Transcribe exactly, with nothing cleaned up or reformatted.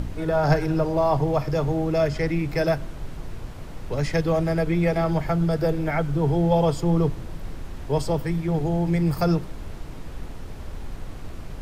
إله إلا الله وحده لا شريك له، وأشهد أن نبينا محمدًا عبده ورسوله وصفيه من خلقه